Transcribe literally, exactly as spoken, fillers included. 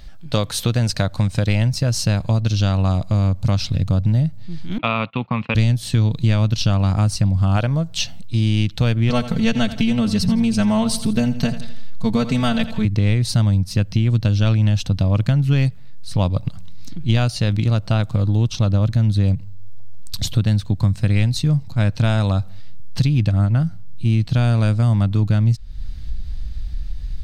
dok studentska konferencija se održala uh, prošle godine. Mm-hmm. Uh, tu konferenciju je održala Asija Muharemović i to je bila jedna aktivnost gdje smo mi zamolili studente kogod ima neku ideju, samo inicijativu da želi nešto da organizuje, slobodno. I Asija je bila ta koja je odlučila da organizuje studentsku konferenciju koja je trajala tri dana i trajala je veoma duga.